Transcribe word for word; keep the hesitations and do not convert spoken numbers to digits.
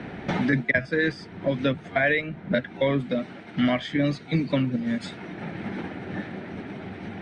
The gases of the firing that caused the Martians inconvenience.